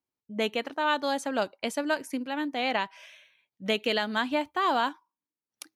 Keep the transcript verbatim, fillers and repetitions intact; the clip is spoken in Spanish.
¿de qué trataba todo ese blog? Ese blog simplemente era de que la magia estaba